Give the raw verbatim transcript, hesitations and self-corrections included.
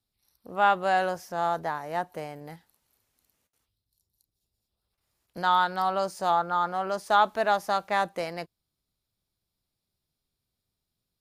Vabbè, lo so, dai, a tenne. No, non lo so, no, non lo so, però so che è a Atene.